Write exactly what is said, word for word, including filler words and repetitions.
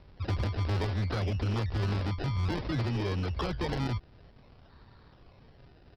Résultat retenu pour le dépôt de Fédrienne.